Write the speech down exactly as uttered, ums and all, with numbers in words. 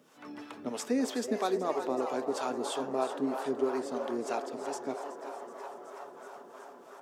नमस्ते, एसबीएस नेपालीमा अब पालो भएको छ आज सोमबार दुई फेब्रुअरी सन् दुई हजार छब्बिसका